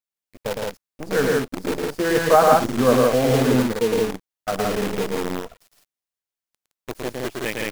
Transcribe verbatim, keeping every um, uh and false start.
Because these are, these are serious processes. You are only going to have an individual. It's interesting.